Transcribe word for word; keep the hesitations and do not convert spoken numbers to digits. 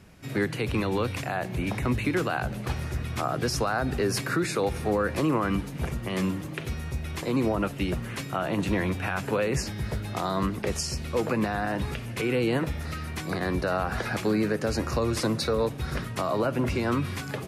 We're taking a look at the computer lab. Uh, this lab is crucial for anyone in any one of the uh, engineering pathways. Um, it's open at eight A M and uh, I believe it doesn't close until uh, eleven P M